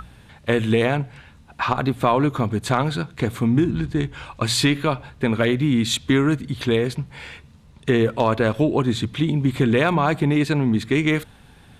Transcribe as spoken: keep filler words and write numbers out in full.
At læreren har de faglige kompetencer, kan formidle det og sikre den rigtige spirit i klassen, og at der er ro og disciplin. Vi kan lære meget af kineserne, men vi skal ikke efter